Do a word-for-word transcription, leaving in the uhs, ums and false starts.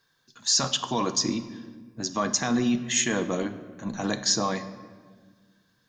of such quality as Vitaly Scherbo and Alexei